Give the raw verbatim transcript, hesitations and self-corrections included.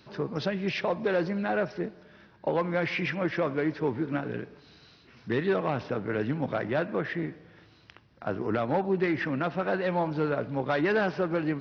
تو مثلا یه شاب از این نرفته، آقا میگن شش ماه شابداری توفیق نداره، برید آقا حسب برازی مقید باشید. از علما بوده ایشون، نه فقط امامزاده، مقید حسب برازی